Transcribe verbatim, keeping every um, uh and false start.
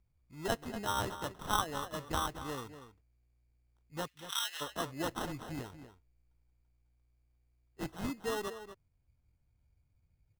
Recognize the power of God's word, the power of what you hear. If you build a